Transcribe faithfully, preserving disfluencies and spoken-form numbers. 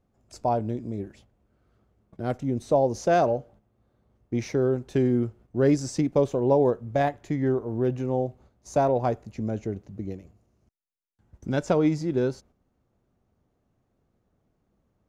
It's five newton meters. Now after you install the saddle, be sure to raise the seat post or lower it back to your original saddle height that you measured at the beginning. And that's how easy it is.